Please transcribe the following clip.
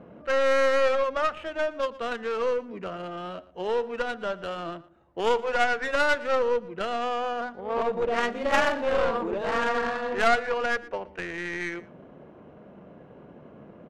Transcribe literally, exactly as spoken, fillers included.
Au marché de montagne, au boudin, au boudin d'Adin, au boudin village, au boudin, au boudin village, au boudin, il y a hurlé porté.